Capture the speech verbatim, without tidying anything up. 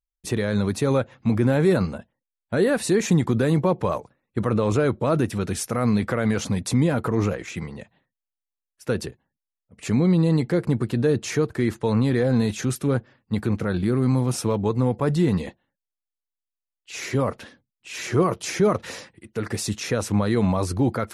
материального тела мгновенно, а я все еще никуда не попал и продолжаю падать в этой странной кромешной тьме, окружающей меня. Кстати, а почему меня никак не покидает четкое и вполне реальное чувство неконтролируемого свободного падения? Черт, черт, черт! И только сейчас в моем мозгу, как